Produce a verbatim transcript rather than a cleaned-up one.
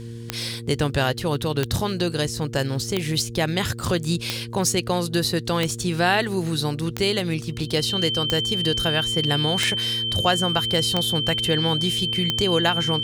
Des températures autour de trente degrés sont annoncées jusqu'à mercredi. Conséquence de ce temps estival, vous vous en doutez, la multiplication des tentatives de traversée de la Manche. Trois embarcations sont actuellement en difficulté au large entre